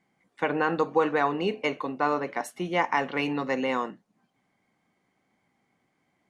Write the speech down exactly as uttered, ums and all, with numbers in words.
Fernando vuelve a unir el condado de Castilla al Reino de León.